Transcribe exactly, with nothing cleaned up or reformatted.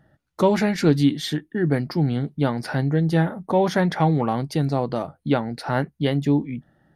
高山设计是日本著名养蚕专家高山长五郎建造的养蚕研究与